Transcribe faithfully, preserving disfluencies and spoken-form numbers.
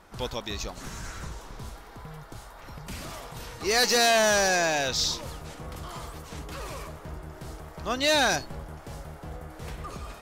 Po tobie, ziom. Jedziesz! No nie!